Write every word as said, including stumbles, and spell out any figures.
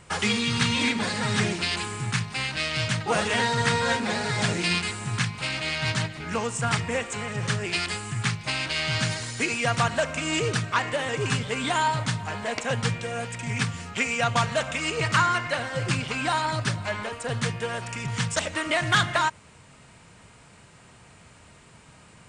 Dimani wala mari loza betay hiya malaki adai hiya alatandatki hiya malaki adai hiya alatandatki sahdni naka